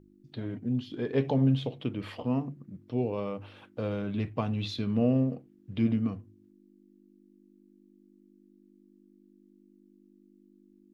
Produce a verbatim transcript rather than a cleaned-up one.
de- une- est comme une sorte de frein pour euh, euh, l'épanouissement de l'humain.